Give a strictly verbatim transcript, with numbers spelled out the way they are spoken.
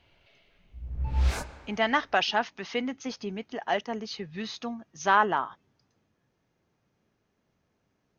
In der Nachbarschaft befindet sich die mittelalterliche Wüstung Sala.